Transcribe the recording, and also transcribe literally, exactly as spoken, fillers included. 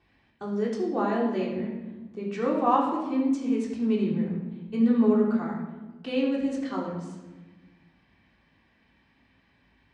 A little while later, they drove off with him to his committee room in the motor car, gay with his colors.